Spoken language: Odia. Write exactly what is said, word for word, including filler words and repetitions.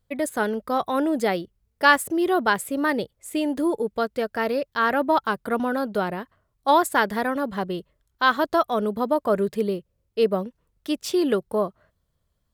ଡାଭିଡସନ୍‌ଙ୍କ ଅନୁଯାୟୀ, କାଶ୍ମୀରବାସୀମାନେ ସିନ୍ଧୁ ଉପତ୍ୟକାରେ ଆରବ ଆକ୍ରମଣ ଦ୍ୱାରା ଅସାଧାରଣ ଭାବେ ଆହତ ଅନୁଭବ କରୁଥିଲେ ଏବଂ କିଛି ଲୋକ